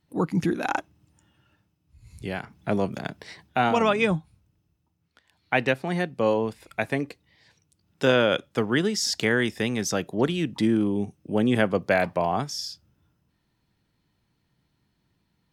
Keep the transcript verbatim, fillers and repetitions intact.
working through that. Yeah, I love that. Um, what about you? I definitely had both. I think the the really scary thing is like, what do you do when you have a bad boss?